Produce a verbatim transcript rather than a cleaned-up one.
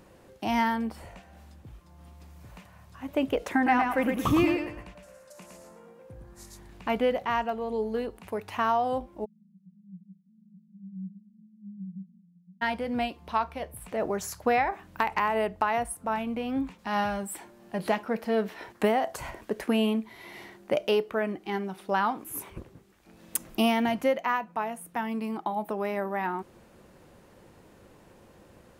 And I think it turned, turned out, out pretty, pretty cute. cute. I did add a little loop for towel. I did make pockets that were square. I added bias binding as a decorative bit between the apron and the flounce. And I did add bias binding all the way around.